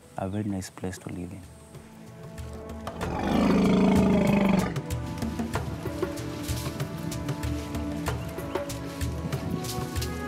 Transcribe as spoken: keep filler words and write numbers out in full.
a very nice place to live in.